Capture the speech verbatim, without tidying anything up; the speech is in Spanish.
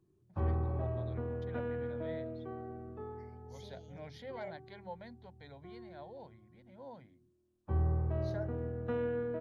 No es como cuando lo escuché la primera vez. O sí. sea, nos llevan a aquel momento, pero viene a hoy, viene hoy. Yo...